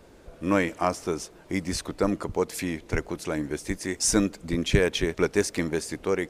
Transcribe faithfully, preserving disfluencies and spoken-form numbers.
Noi astăzi îi discutăm că pot fi trecuți la investiții, sunt din ceea ce plătesc investitorii.